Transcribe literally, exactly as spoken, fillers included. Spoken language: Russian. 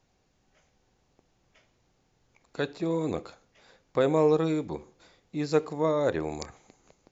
котенок поймал рыбу из аквариума